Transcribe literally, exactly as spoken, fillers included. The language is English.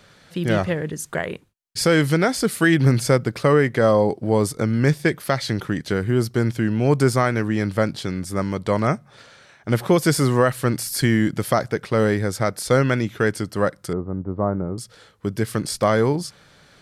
Phoebe yeah. period is great. So Vanessa Friedman said the Chloe girl was a mythic fashion creature who has been through more designer reinventions than Madonna. And of course, this is a reference to the fact that Chloe has had so many creative directors and designers with different styles.